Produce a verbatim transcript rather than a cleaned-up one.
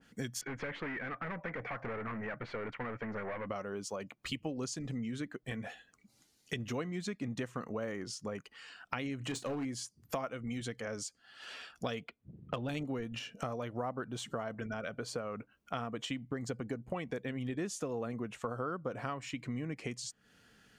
It's it's actually, I don't think I talked about it on the episode. It's one of the things I love about her is like people listen to music and enjoy music in different ways. Like I've just always thought of music as like a language, uh, like Robert described in that episode. Uh, but she brings up a good point that, I mean, it is still a language for her, but how she communicates